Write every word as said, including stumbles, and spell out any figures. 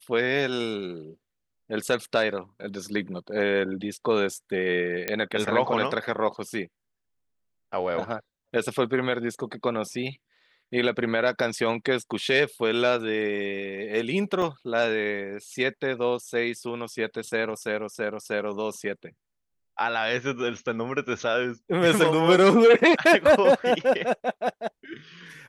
Fue el, el self-title, el de Slipknot, el disco de este, en el que El salen rojo, con el ¿no? traje rojo, sí. A huevo. Ajá. Ese fue el primer disco que conocí. Y la primera canción que escuché fue la de el intro, la de siete dos seis uno siete cero cero cero cero dos siete. A la vez hasta el nombre te sabes. Es el número, güey. Algo bien.